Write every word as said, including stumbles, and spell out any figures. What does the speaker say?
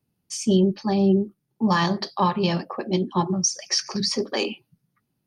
Seen playing Wild Audio equipment almost exclusively.